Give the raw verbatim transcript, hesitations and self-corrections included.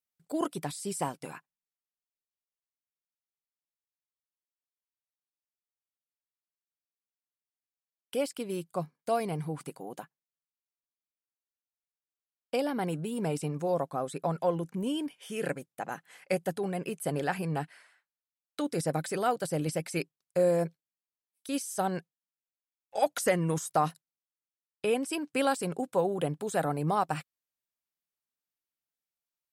Kurkita sisältöä. Keskiviikko, toinen huhtikuuta. Elämäni viimeisin vuorokausi on ollut niin hirvittävä, että tunnen itseni lähinnä tutisevaksi lautaselliseksi öö, kissan oksennusta. Ensin pilasin upouuden puseroni maapähkinä.